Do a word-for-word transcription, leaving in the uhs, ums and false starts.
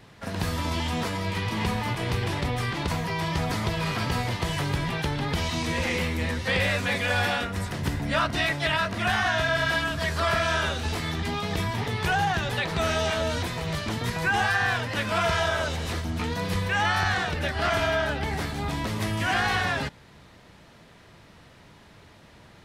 Inget fel med grönt, jag tycker att grönt är skönt. Grönt är skönt, grönt är skönt, grönt är skönt, grönt.